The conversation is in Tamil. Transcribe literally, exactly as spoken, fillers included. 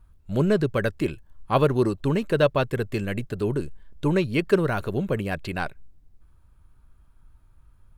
முன்னது படத்தில் அவர் ஒரு துணைக் கதாபாத்திரத்தில் நடித்ததோடு துணை இயக்குநராகவும் பணியாற்றினார்.